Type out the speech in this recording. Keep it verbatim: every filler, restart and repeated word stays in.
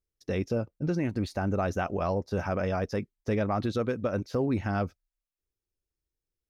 data. It doesn't have to be standardized that well to have A I take take advantage of it. But until we have